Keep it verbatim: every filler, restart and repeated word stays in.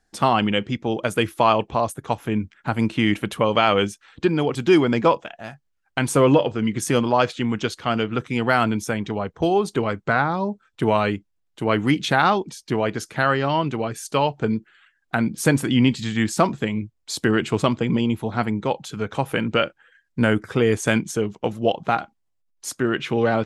time. You know, people, as they filed past the coffin, having queued for twelve hours, didn't know what to do when they got there. And so a lot of them, you can see on the live stream, were just kind of looking around and saying, do I pause? Do I bow? Do I do I reach out? Do I just carry on? Do I stop? And and sense that you needed to do something spiritual, something meaningful, having got to the coffin, but no clear sense of of what that spirituality